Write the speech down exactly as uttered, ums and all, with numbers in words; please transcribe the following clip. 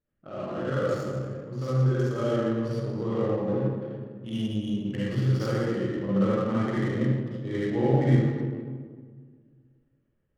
Ah, mira, justamente estaba viendo hace poco Dragon Ball y me puse a pensar que cuando era más pequeño, eh, jugaba un videojuego